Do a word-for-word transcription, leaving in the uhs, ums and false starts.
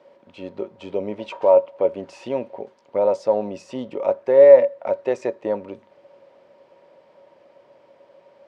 de, de dois mil e vinte e quatro para vinte e cinco, com relação ao homicídio, até, até setembro